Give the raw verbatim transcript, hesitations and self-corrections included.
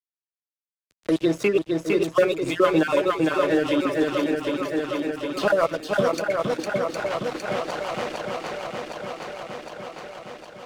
You can see, you can see it's running zero now, now, now, energy, energy, energy, energy, energy. Turn on the, turn on, turn on, turn on, turn on, turn on.